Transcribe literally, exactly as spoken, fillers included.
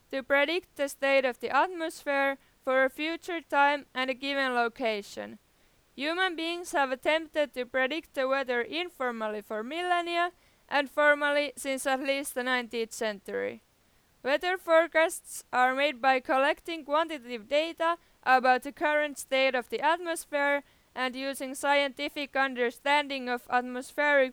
to predict the state of the atmosphere for a future time and a given location. Human beings have attempted to predict the weather informally for millennia and formally since at least the nineteenth century. Weather forecasts are made by collecting quantitative data about the current state of the atmosphere and using scientific understanding of atmospheric